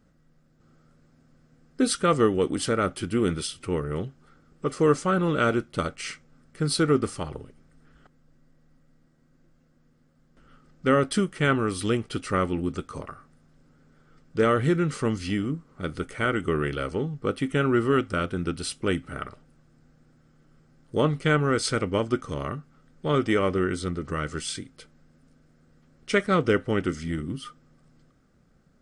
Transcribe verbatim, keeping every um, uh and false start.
This covers what we set out to do in this tutorial, but for a final added touch, consider the following. There are two cameras linked to travel with the car. They are hidden from view at the category level, but you can revert that in the display panel. One camera is set above the car, while the other is in the driver's seat. Check out their point of views,